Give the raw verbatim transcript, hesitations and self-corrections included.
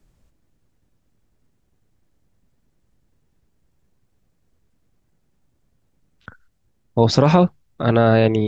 هو بصراحة أنا يعني